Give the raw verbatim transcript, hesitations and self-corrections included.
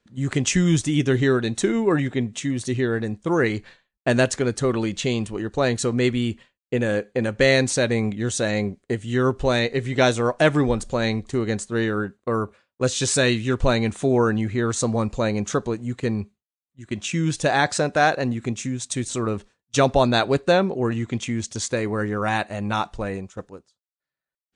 you can choose to either hear it in two or you can choose to hear it in three, and that's going to totally change what you're playing. So maybe in a in a band setting, you're saying if you're playing, if you guys are, everyone's playing two against three, or or let's just say you're playing in four and you hear someone playing in triplet, you can you can choose to accent that, and you can choose to sort of jump on that with them, or you can choose to stay where you're at and not play in triplets.